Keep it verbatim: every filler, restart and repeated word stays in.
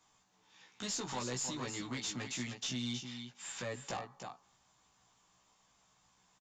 Please look for Lassie when you reach MacRitchie Viaduct.